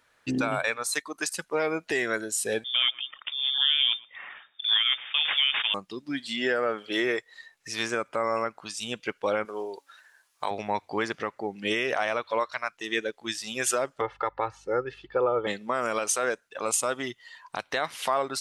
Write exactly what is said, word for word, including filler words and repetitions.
Tá, eu não sei quantas temporadas tem, mas é sério. Todo dia ela vê, às vezes ela tá lá na cozinha preparando alguma coisa pra comer, aí ela coloca na T V da cozinha, sabe, pra ficar passando e fica lá vendo. Mano, ela sabe, ela sabe até a fala dos